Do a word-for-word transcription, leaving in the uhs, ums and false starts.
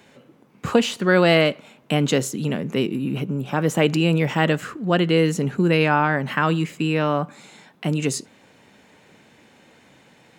push through it and just, you know, they, you have this idea in your head of what it is and who they are and how you feel. And you just